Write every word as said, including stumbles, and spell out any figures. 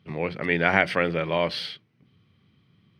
More, I mean, I had friends that lost